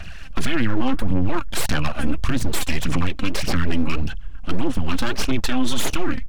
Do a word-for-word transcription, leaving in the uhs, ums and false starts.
A very remarkable work, Stella and the Present State of White Literature in England. A novel that actually tells a story.